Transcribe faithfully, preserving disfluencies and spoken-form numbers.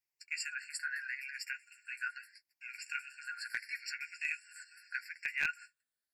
que se registran en la isla están complicando los trabajos de los efectivos. Sabemos de un que afecta ya